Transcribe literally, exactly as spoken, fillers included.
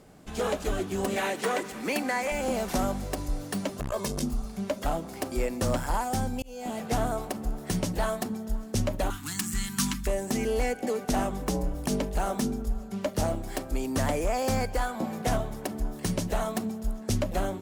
Jojo juu ya Jojo, mimi na yeye bam bam bam, yendo hawa mi adam dam dam, wenzenu penzi letu tam tam tam, mimi na yeye dam dam dam dam.